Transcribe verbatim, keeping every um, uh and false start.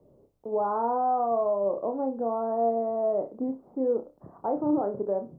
Wow. Oh my god. These two. Are you following her on Instagram?